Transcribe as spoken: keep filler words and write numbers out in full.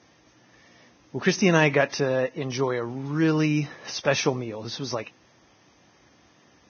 Well, Christy and I got to enjoy a really special meal. This was like